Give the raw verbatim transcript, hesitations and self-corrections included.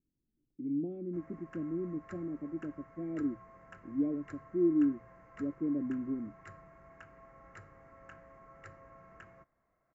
Imani ni kitu cha muhimu sana katika safari ya wasafiri wa kwenda mbinguni.